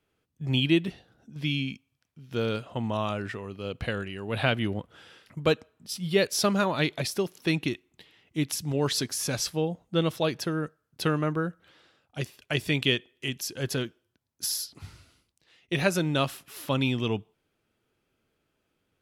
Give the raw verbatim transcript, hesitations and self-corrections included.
needed the the homage or the parody or what have you, but yet somehow I, I still think it it's more successful than A Flight to to Remember. I th- I think it it's it's a it has enough funny little